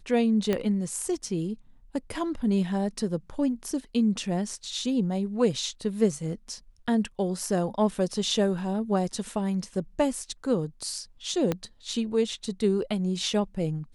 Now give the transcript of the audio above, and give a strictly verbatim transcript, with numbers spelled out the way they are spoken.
stranger in the city accompany her to the points of interest she may wish to visit, and also offer to show her where to find the best goods, should she wish to do any shopping.